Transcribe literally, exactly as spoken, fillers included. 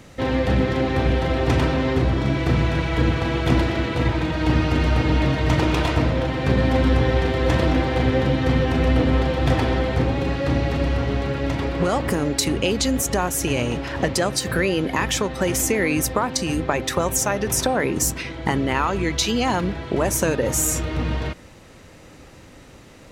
Welcome to Agents Dossier, a Delta Green actual play series brought to you by twelfth Sided Stories. And now your G M, Wes Otis.